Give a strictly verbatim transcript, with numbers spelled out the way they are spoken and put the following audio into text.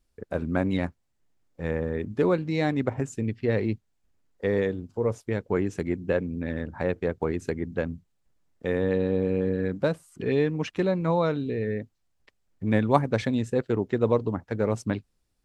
المانيا. آه، الدول دي يعني بحس ان فيها ايه، آه، الفرص فيها كويسه جدا، آه، الحياه فيها كويسه جدا. آه، بس آه، المشكله ان هو ال- ان الواحد عشان يسافر وكده برضه محتاجه راس مال